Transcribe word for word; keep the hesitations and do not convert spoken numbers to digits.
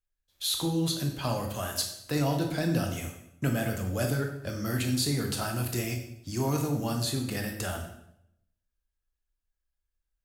Schools and power plants, they all depend on you. No matter the weather, emergency, or time of day, you're the ones who get it done.